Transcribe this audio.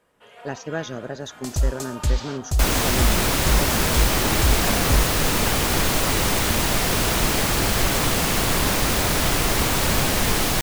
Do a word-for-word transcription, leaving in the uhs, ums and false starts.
Les seves obres es conserven en tres manuscrits de